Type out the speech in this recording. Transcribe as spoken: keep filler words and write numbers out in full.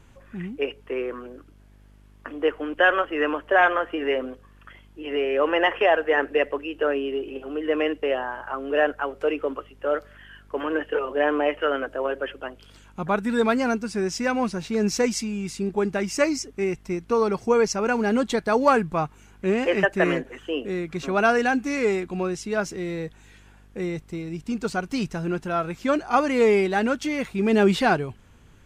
uh-huh. este, de juntarnos y de mostrarnos y de, y de homenajear de a, de a poquito y, de, y humildemente a, a un gran autor y compositor como es nuestro gran maestro don Atahualpa Yupanqui. A partir de mañana, entonces, decíamos, allí en seis y cincuenta y seis, este, todos los jueves habrá una noche Atahualpa, ¿eh? Exactamente, este, sí. Eh, que llevará adelante, eh, como decías, eh, este, distintos artistas de nuestra región. Abre la noche Jimena Villaro.